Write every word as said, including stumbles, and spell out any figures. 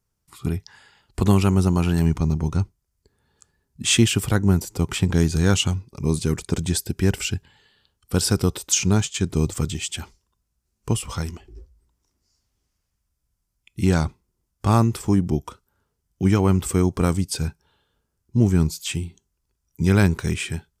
w której podążamy za marzeniami Pana Boga. Dzisiejszy fragment to Księga Izajasza, rozdział czterdziesty pierwszy, wersety od trzynastego do dwudziestego. Posłuchajmy. Ja, Pan Twój Bóg, ująłem Twoją prawicę, mówiąc Ci, nie lękaj się,